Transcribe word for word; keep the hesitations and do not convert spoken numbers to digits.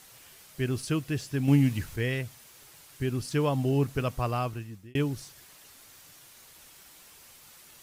pelo seu testemunho de fé, pelo seu amor pela palavra de Deus.